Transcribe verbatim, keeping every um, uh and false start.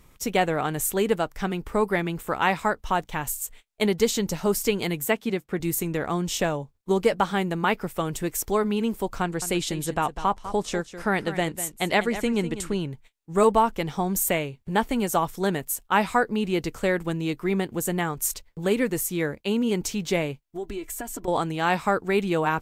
together on a slate of upcoming programming for iHeart Podcasts. In addition to hosting and executive producing their own show, we'll get behind the microphone to explore meaningful conversations, conversations about, about pop culture, culture current, current events, events, and everything, and everything in between. Robach and Holmes say, "Nothing is off limits," iHeartMedia declared when the agreement was announced. Later this year, Amy and T J will be accessible on the iHeartRadio app